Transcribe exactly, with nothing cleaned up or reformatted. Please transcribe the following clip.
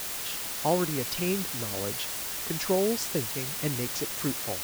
Already attained knowledge controls thinking and makes it fruitful.